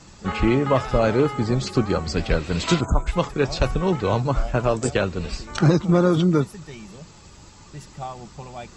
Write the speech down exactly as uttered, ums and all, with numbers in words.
ki, vaxt ayırıb bizim studiyamıza gəldiniz. Düzdür, tapışmaq biraz çətin oldu, amma hər halda gəldiniz. Evet, mən özüm də.